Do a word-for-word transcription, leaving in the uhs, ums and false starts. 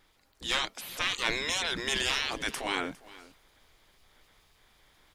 Il y a cent à mille milliards d'étoiles.